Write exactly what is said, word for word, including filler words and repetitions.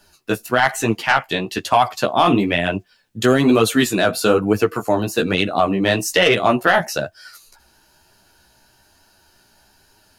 the Thraxan captain to talk to Omni-Man during the most recent episode with a performance that made Omni-Man stay on Thraxa.